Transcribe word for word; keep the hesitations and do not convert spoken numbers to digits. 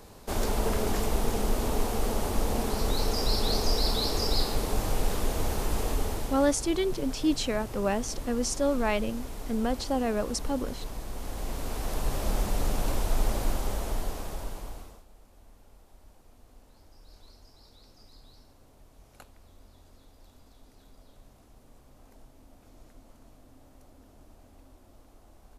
While a student and teacher at the West, I was still writing, and much that I wrote was published.